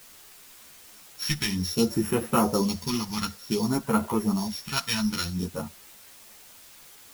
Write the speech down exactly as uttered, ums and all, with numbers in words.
Si pensa ci sia stata una collaborazione tra Cosa Nostra e andrangheta.